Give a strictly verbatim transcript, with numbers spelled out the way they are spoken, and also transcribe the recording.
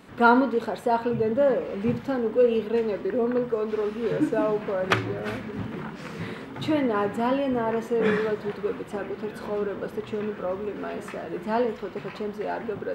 გამოდიხარ სახლიდან და ლიფტთან უკვე იღრენები რომელ კონტროლია საუბარია. ჩვენ ძალიან არასერიოზულად ვუდგებით საკუთარ ცხოვრებას და ჩვენი პრობლემა ეს არის. ძალიან ხოთ ახლა ჩემზე არ გაბრა